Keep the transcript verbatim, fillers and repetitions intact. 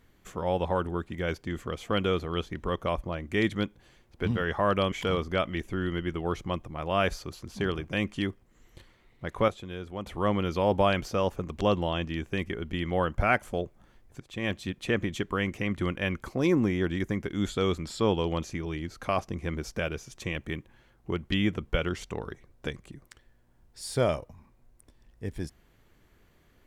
for all the hard work you guys do for us friendos. I recently broke off my engagement. It's been mm. very hard on the show. It's got me through maybe the worst month of my life, so sincerely thank you. My question is, once Roman is all by himself in the bloodline, do you think it would be more impactful if the championship reign came to an end cleanly, or do you think the Usos and Solo, once he leaves, costing him his status as champion, would be the better story? Thank you. So, if his